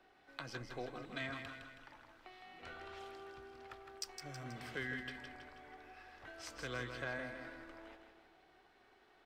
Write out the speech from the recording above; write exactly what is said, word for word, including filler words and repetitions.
as important now. Um, food, still okay.